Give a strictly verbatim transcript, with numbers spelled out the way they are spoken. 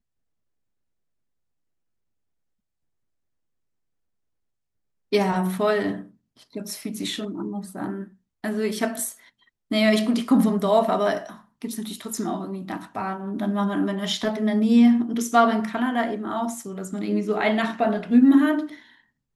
Ja, voll. Ich glaube, es fühlt sich schon anders an. Also ich habe es, naja, ich, gut, ich komme vom Dorf, aber gibt es natürlich trotzdem auch irgendwie Nachbarn. Und dann war man immer in der Stadt in der Nähe. Und das war aber in Kanada eben auch so, dass man irgendwie so einen Nachbarn da drüben hat.